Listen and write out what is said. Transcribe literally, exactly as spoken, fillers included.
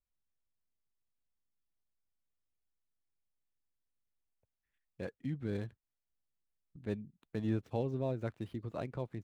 Ja, übel. Wenn, wenn diese Pause war, ich sagte, ich gehe kurz einkaufen, ich